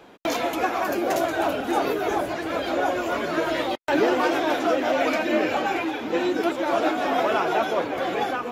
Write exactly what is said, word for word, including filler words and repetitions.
Voilà, d'accord.